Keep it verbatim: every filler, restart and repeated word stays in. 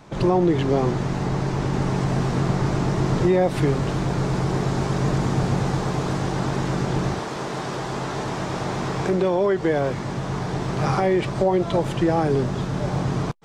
Landingsbaan. The airfield. En de Hooiberg, the highest point of the island.